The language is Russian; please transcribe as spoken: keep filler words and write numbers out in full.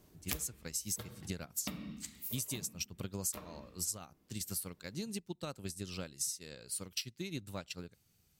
интересов Российской Федерации. Естественно, что проголосовало за триста сорок один депутат, воздержались сорок четыре, два человека